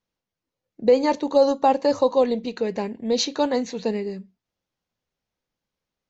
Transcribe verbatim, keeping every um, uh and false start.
Behin hartuko du parte Joko Olinpikoetan, Mexikon hain zuzen ere.